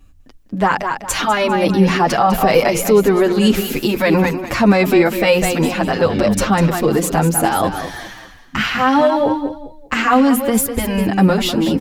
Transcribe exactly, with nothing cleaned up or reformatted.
that, that time that you had off. I, I saw the relief even come over your face when you had that little bit of time before the stem cell. How, how has this been emotionally